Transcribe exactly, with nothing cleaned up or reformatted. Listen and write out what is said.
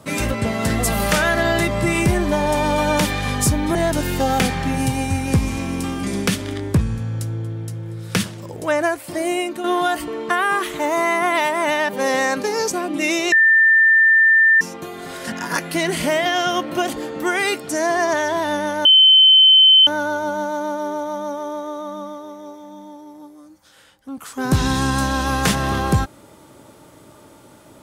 To finally be in love, someone I never thought I'd be. When I think of what I have and there's not this, I can't help but break down. And cry.